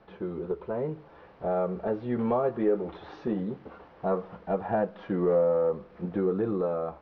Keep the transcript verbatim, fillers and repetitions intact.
to the plane. Um, as you might be able to see, I've, I've had to uh, do a little uh,